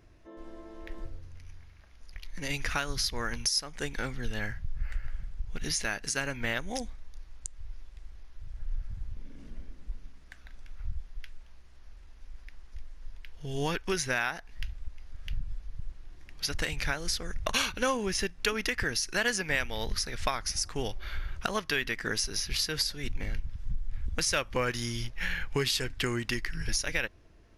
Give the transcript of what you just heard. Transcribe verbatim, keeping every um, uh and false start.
An ankylosaur and something over there. What is that? Is that a mammal? What was that? Was that the ankylosaur? Oh, no, it's a Doedicurus. That is a mammal. It looks like a fox. It's cool. I love Doedicuruses. They're so sweet, man. What's up, buddy? What's up, Doedicurus? I got it.